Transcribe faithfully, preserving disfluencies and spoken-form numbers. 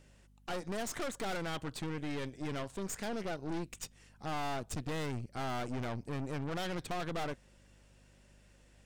I, NASCAR's got an opportunity, and, you know, things kind of got leaked uh, today, uh, you know, and, and we're not going to talk about it.